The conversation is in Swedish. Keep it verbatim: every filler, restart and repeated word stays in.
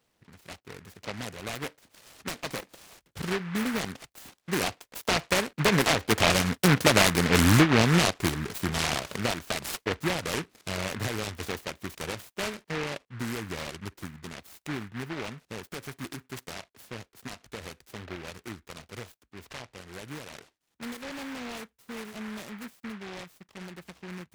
för att det ska komma i det läget. Men okej, okay. Problemet är att stater, de vill alltid ta den enkla vägen och låna till sina välfärdsåtgärder. Det här gör de förstås för att fiska röster och det gör med tiden att skuldnivån plötsligt blir yttersta så snabbt och högt som går utan att röstbudskapen reagerar. Men när man når till en viss nivå så kommer det faktiskt